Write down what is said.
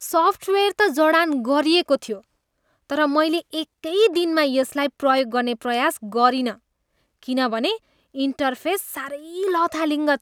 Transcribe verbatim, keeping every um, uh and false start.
Software त जडान गरिएको थियो तर मैले एकै दिनमा यसलाई प्रयोग गर्ने प्रयास गरिनँ किनभने इन्टरफेस साह्रै लथालिङ्ग छ।